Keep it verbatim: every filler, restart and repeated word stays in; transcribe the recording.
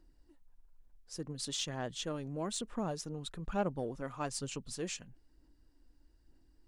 said Missus Shadd, showing more surprise than was compatible with her high social position.